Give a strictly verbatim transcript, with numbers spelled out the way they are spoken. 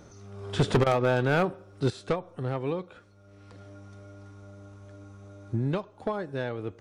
Just about there now. Just stop and have a look. Not quite there with the